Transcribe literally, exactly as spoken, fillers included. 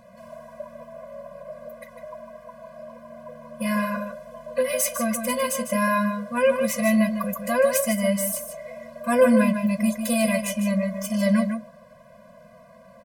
ja üheskoos täna seda valgusrännakut alustades palun vaid me kõik keeraksime nüüd selle nupu